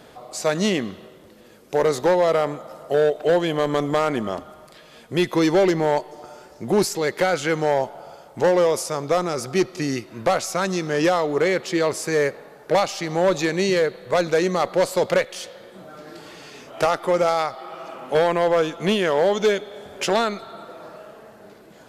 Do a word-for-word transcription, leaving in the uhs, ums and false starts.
sa njim porazgovaram o ovim amandmanima. Mi koji volimo gusle kažemo, voleo sam danas biti baš sa njime ja u reči, ali se plašim ođe nije, valjda ima posao preči. Tako da on ovaj nije ovde. Član